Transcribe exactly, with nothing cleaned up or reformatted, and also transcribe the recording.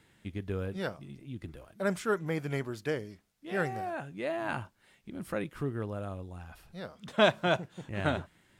you could do it. Yeah. You, you can do it. And I'm sure it made the neighbor's day yeah, hearing that. Yeah, yeah. Even Freddy Krueger let out a laugh. Yeah. yeah.